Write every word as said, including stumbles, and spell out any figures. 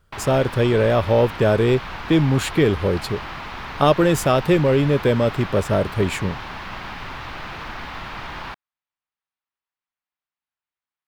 પસાર થઈ રહ્યા હોવ ત્યારે તે મુશ્કેલ હોય છે. આપણે સાથે મળીને તેમાંથી પસાર થઈશું.